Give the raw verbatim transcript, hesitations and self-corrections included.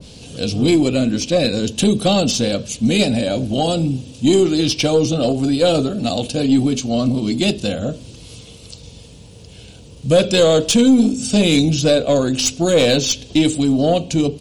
As we would understand it, there's two concepts men have. One usually is chosen over the other, and I'll tell you which one when we get there. But there are two things that are expressed if we want to